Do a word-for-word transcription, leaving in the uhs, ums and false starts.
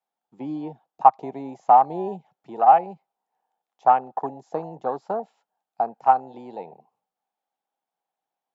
V. Pakirisamy Pillai, Chan Khun Sing Joseph, and Tan Lee Ling.